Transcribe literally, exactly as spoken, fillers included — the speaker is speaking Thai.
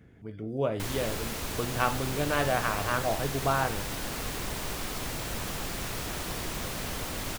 ไม่รู้ไอ้เหี้ยมึงทำมึงก็น่าจะหาทางออกให้กูบ้าง